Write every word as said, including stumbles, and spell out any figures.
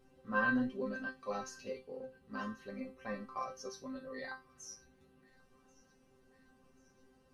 Man and woman at glass table, man flinging playing cards as woman reacts.